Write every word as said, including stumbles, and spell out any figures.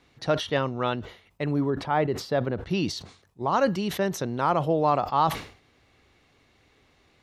touchdown run, and we were tied at seven apiece. A lot of defense and not a whole lot of offense.